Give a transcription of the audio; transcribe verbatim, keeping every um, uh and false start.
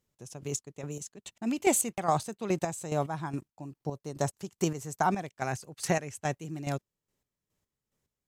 tässä viisikymmentä ja viisikymmentä. No miten sitten ero? Se tuli tässä jo vähän, kun puhuttiin tästä fiktiivisesta amerikkalaisupseerista, että ihminen joutuu